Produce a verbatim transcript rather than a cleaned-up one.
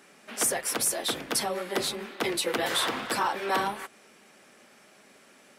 Sex obsession, television, intervention, cottonmouth.